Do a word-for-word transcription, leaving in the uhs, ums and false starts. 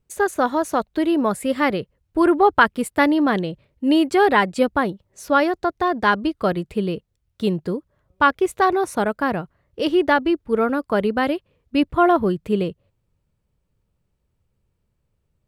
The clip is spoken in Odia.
ଉଣେଇଶଶହ ସତୁରି ମସିହାରେ ପୂର୍ବ ପାକିସ୍ତାନୀମାନେ ନିଜ ରାଜ୍ୟ ପାଇଁ ସ୍ୱାୟତ୍ତତା ଦାବି କରିଥିଲେ, କିନ୍ତୁ ପାକିସ୍ତାନ ସରକାର ଏହି ଦାବି ପୂରଣ କରିବାରେ ବିଫଳ ହୋଇଥିଲେ ।